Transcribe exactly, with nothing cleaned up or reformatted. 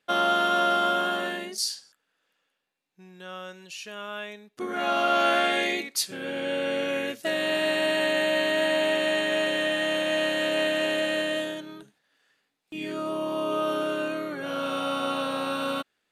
eyes. None shine brighter than your eyes.